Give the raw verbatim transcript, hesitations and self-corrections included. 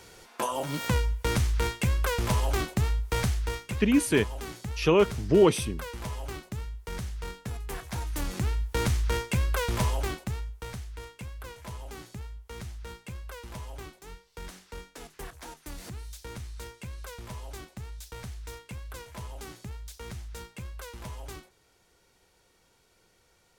Актрисы человек восемь.